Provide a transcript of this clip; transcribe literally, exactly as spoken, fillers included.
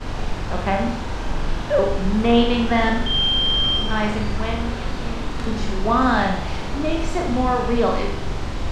Okay? So naming them, recognizing when each one makes it more real. It